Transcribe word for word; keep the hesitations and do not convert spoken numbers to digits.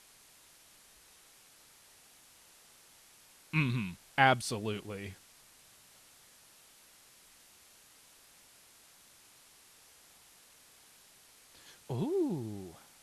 Mm-hmm. Absolutely. Ooh.